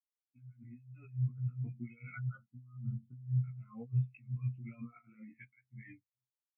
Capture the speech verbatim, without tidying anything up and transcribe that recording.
El movimiento de Fuerza Popular atacó a Mercedes Araoz, quien postulaba a la vicepresidencia.